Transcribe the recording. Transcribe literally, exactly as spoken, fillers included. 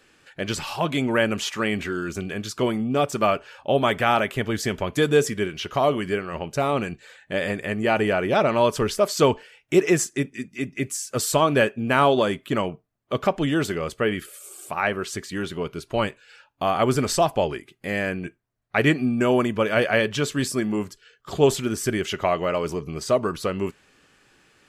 and just hugging random strangers and, and just going nuts about, oh my God, I can't believe C M Punk did this. He did it in Chicago. He did it in our hometown and, and, and yada, yada, yada, and all that sort of stuff. So it is, it, it, it's a song that now, like, you know, a couple years ago, it's probably five or six years ago at this point, uh, I was in a softball league and I didn't know anybody. I, I had just recently moved closer to the city of Chicago. I'd always lived in the suburbs. So I moved